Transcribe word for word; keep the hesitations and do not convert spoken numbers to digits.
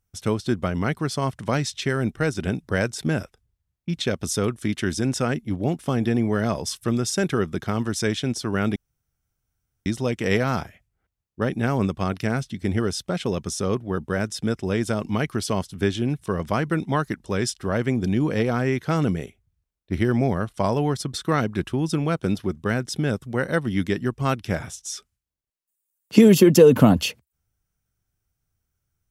It's hosted by Microsoft Vice Chair and President Brad Smith. Each episode features insight you won't find anywhere else from the center of the conversation surrounding issues like A I. Right now in the podcast, you can hear a special episode where Brad Smith lays out Microsoft's vision for a vibrant marketplace driving the new A I economy. To hear more, follow or subscribe to Tools and Weapons with Brad Smith wherever you get your podcasts. Here's your Daily Crunch.